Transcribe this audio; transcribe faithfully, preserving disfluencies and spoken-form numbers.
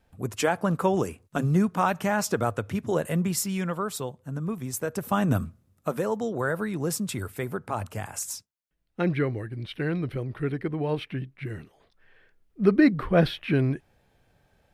with Jacqueline Coley, a new podcast about the people at N B C Universal and the movies that define them. Available wherever you listen to your favorite podcasts. I'm Joe Morgenstern, the film critic of the Wall Street Journal. The big question